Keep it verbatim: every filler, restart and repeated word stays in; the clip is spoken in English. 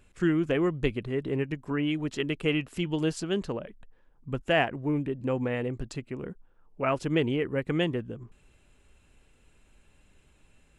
True, they were bigoted in a degree which indicated feebleness of intellect, but that wounded no man in particular, while to many it recommended them.